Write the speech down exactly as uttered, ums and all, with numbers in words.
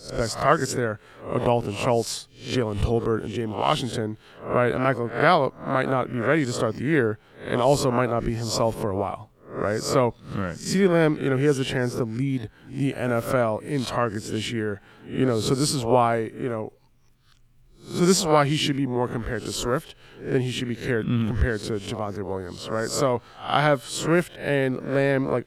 best targets there are Dalton Schultz, Jalen Tolbert, and James Washington, right? And Michael Gallup might not be ready to start the year, and also might not be himself for a while, right? So right. CeeDee Lamb, you know, he has a chance to lead the N F L in targets this year, you know. So this is why, you know, so this is why he should be more compared to Swift than he should be cared, mm. compared to Javonte Williams, right? So I have Swift and Lamb like